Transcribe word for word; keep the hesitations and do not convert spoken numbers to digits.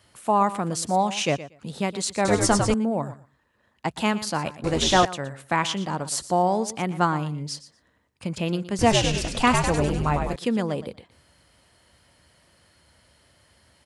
Far from the small ship, he had discovered something more. A campsite with a shelter fashioned out of spalls and vines, containing possessions a castaway might have accumulated.